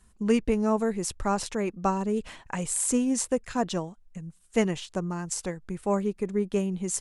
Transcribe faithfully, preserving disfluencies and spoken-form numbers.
Leaping over his prostrate body, I seized the cudgel and finished the monster before he could regain his